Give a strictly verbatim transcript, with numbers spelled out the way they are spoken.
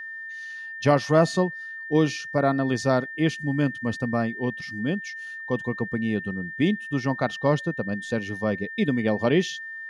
George Russell, hoje para analisar este momento, mas também outros momentos, conto com a companhia do Nuno Pinto, do João Carlos Costa, também do Sérgio Veiga e do Miguel Roriz.